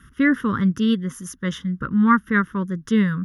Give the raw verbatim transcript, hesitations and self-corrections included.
Fearful indeed the suspicion, but more fearful the doom,